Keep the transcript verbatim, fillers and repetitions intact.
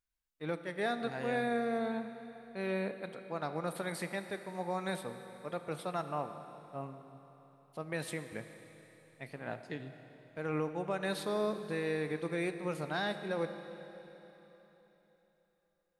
Y los que quedan Ah, después, ya. eh, entre- bueno, algunos son exigentes como con eso, otras personas no, son, son bien simples en general. Sí. Pero lo ocupan eso de que tú crees tu personaje y la cuestión,